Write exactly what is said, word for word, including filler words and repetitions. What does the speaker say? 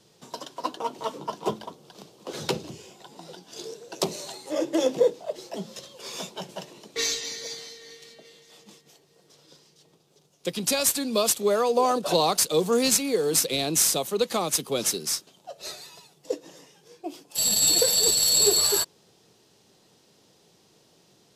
The contestant must wear alarm clocks over his ears and suffer the consequences.